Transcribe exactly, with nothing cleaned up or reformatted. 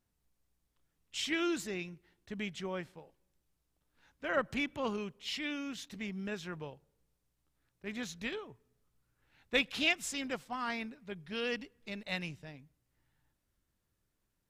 Choosing to be joyful. There are people who choose to be miserable. They just do. They can't seem to find the good in anything.